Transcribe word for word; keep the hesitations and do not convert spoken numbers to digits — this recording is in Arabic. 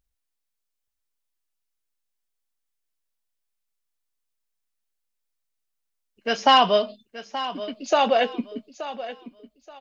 صعبة صعبة صعبة أكيد صعبة أكيد.